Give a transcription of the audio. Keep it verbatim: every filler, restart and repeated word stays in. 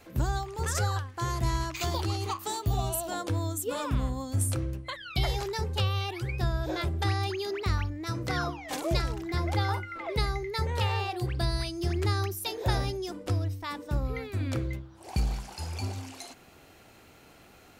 Vamos já para banheiro. Vamos, vamos, vamos. Eu não quero tomar banho. Não, não vou. Não, não vou. Não, não quero banho. Não, sem banho, por favor.